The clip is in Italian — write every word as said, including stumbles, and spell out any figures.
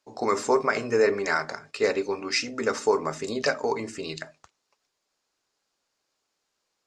O come forma indeterminata, che è riconducibile a forma finita o infinita.